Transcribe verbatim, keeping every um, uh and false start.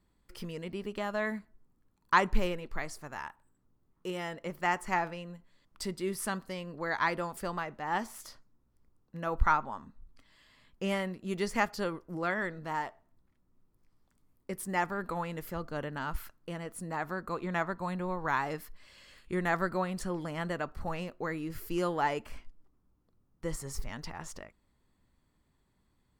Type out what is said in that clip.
community together, I'd pay any price for that. And if that's having to do something where I don't feel my best, no problem. And you just have to learn that it's never going to feel good enough, and it's never go you're never going to arrive. You're never going to land at a point where you feel like this is fantastic.